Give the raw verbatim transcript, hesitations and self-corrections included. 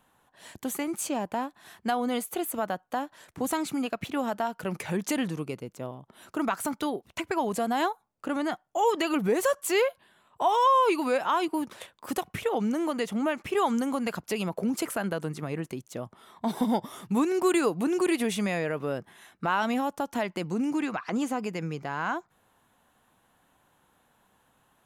또 센치하다, 나 오늘 스트레스 받았다, 보상 심리가 필요하다, 그럼 결제를 누르게 되죠. 그럼 막상 또 택배가 오잖아요? 그러면은 어 내가 이걸 왜 샀지? 어 이거 왜 아 이거 그닥 필요 없는 건데, 정말 필요 없는 건데 갑자기 막 공책 산다든지 막 이럴 때 있죠. 어, 문구류 문구류 조심해요 여러분. 마음이 헛헛할 때 문구류 많이 사게 됩니다.